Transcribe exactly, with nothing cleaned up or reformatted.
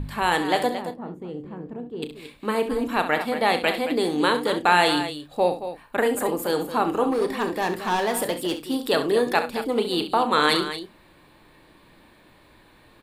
ฐานและก็จะความเสี่ยงทางธุรกิจไม่ให้พึ่งพาประเทศใดประเทศหนึ่งมากเกินไป หก. เร่งส่งเสริมความร่วมมือทางการค้าและเศรษฐกิจที่เกี่ยวเนื่องกับเทคโนโลยีเป้าหมาย